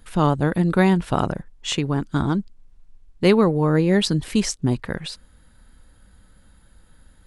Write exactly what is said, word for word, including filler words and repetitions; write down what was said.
father, and grandfather," she went on. "They were warriors and feast makers.